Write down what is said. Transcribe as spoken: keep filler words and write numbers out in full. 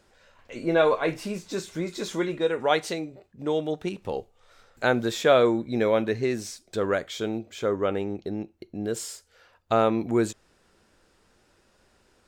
You know, I, he's just he's just really good at writing normal people. And the show, you know, under his direction, show running in, in this, um, was